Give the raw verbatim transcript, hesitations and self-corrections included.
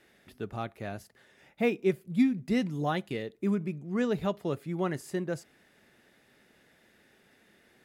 to the podcast. Hey, if you did like it, it would be really helpful if you want to send us